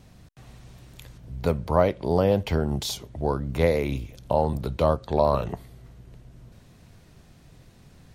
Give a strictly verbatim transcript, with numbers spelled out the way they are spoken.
The bright lanterns were gay on the dark lawn.